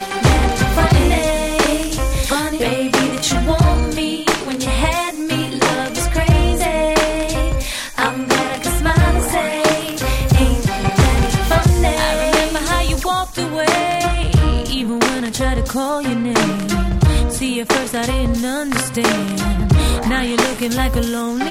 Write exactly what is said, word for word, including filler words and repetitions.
Funny, funny, baby, that you want me when you had me. Love is crazy. I'm glad I can smile and say, ain't that funny? I remember how you walked away, even when I tried to call your name. See, at first I didn't understand. Now you're looking like a lonely